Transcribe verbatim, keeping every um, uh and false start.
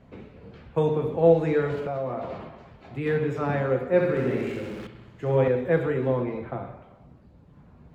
Hope of all the earth thou art, dear desire of every nation, joy of every longing heart.